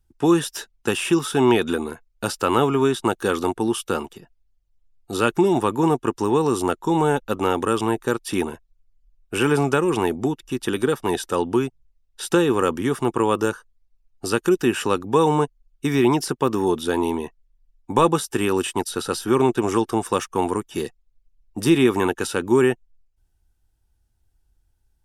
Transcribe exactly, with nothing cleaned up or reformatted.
Поезд тащился медленно, останавливаясь на каждом полустанке. За окном вагона проплывала знакомая однообразная картина. Железнодорожные будки, телеграфные столбы, стаи воробьев на проводах, закрытые шлагбаумы и вереница подвод за ними, баба-стрелочница со свернутым желтым флажком в руке, деревня на косогоре,